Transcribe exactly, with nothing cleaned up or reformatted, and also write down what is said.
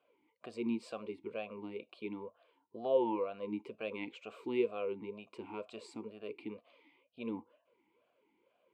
because they need somebody to bring, like, you know, lore, and they need to bring extra flavour, and they need to have just somebody that can, you know,